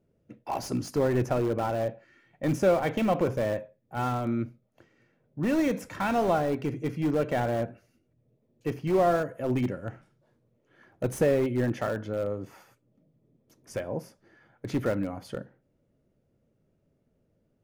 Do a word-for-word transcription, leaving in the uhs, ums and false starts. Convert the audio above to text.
awesome story to tell you about it. And so I came up with it. Um, really, it's kind of like, if, if you look at it, if you are a leader, let's say you're in charge of sales, a chief revenue officer.